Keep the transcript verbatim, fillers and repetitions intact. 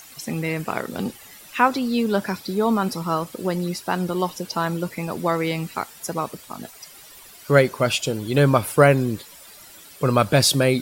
the environment. How do you look after your mental health when you spend a lot of time looking at worrying facts about the planet? Great question. You know, my friend, one of my best mates,